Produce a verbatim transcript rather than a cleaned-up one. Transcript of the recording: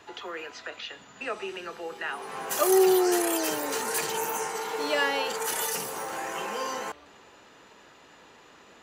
Laboratory inspection. We are beaming aboard now. Oh! Yikes.